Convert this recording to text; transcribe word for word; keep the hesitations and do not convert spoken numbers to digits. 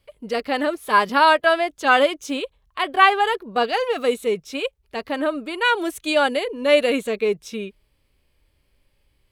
जखन हम साझा ऑटोमे चढ़ैत छी आ ड्राइवरक बगलमे बैसैत छी तखन हम बिना मुसुकियौने नहि रहि सकैत छी।